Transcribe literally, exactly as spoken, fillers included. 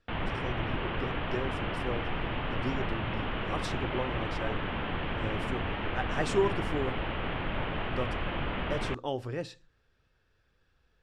degene die op dat deel van het veld de dingen doen die hartstikke belangrijk zijn. Uh, voor, hij, hij zorgt ervoor dat Edson Alvarez